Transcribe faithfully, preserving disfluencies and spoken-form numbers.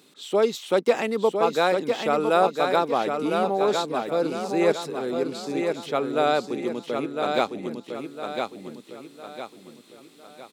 سۄے سۄ تہِ اَنہِ بہٕ پگاہ اِنشاءاللہ پگاہ واتہِ یِم ٲسۍ نفر زیٹھ یِم سۭتۍ اِنشاءاللہ بہٕ دِمہٕ تۄہہِ پگاہ